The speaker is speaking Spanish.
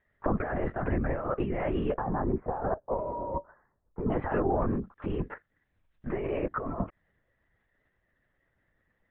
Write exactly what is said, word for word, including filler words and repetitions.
comprar esta primero y de ahí analizar, o tienes algún tip de cómo